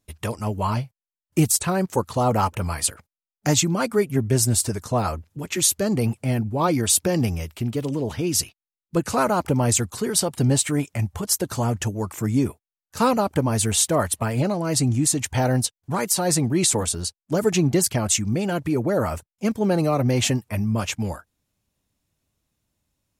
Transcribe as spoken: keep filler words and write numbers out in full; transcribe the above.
Don't know why? It's time for Cloud Optimizer. As you migrate your business to the cloud, what you're spending and why you're spending it can get a little hazy. But Cloud Optimizer clears up the mystery and puts the cloud to work for you. Cloud Optimizer starts by analyzing usage patterns, right-sizing resources, leveraging discounts you may not be aware of, implementing automation, and much more.